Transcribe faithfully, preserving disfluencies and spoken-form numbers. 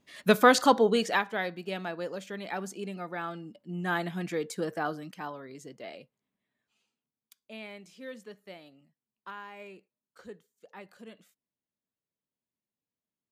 The first couple weeks after I began my weight loss journey, I was eating around nine hundred to one thousand calories a day. And here's the thing. I could, I couldn't